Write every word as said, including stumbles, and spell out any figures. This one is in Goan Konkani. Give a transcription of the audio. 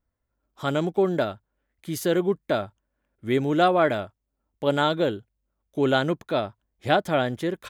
हनमकोंडा, कीसरागुट्टा, वेमुलावाडा, पनागल, कोलानुपका ह्या थळांचेर खास